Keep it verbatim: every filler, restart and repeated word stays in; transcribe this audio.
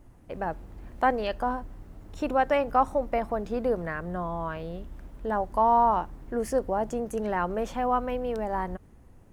แบบตอนนี้ก็คิดว่าตัวเองก็คงเป็นคนที่ดื่มน้ำน้อยแล้วก็รู้สึกว่าจริงๆแล้วไม่ใช่ว่าไม่มีเวลา